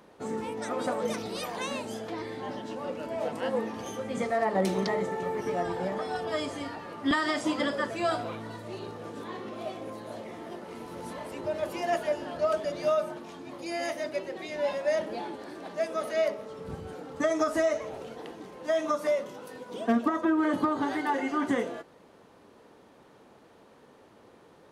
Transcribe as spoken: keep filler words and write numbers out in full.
Vamos a morir. No dice nada la divinidad de este profeta galileano. La deshidratación. Si conocieras el don de Dios y quién es el que te pide beber, tengo sed, tengo sed, tengo sed. Empape una esponja de agridulce.